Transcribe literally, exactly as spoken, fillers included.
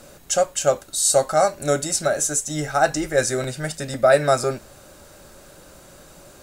Chop Chop Soccer, nur diesmal ist es die H D-Version. Ich möchte die beiden mal so